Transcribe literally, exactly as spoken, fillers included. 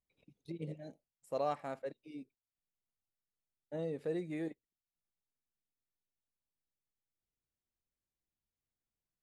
جينا صراحة فريق. اي فريق